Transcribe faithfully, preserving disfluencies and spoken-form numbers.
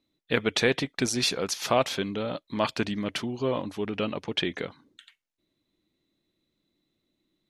Er betätigte sich als Pfadfinder, machte die Matura und wurde dann Apotheker.